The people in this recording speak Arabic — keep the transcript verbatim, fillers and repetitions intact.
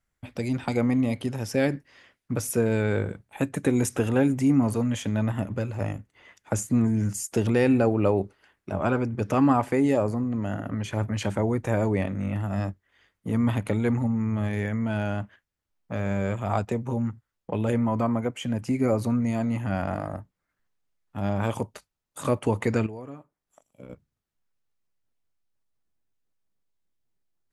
محتاجين حاجة مني أكيد هساعد. بس آه، حتة الاستغلال دي ما أظنش إن أنا هقبلها يعني. حاسس إن الاستغلال لو لو لو قلبت بطمع فيا، أظن ما مش هف مش هفوتها أوي يعني. ه... يا إما هكلمهم، يا إما آه، هعاتبهم. والله الموضوع ما جابش نتيجة، أظن يعني ه... ه- هاخد خطوة كده لورا.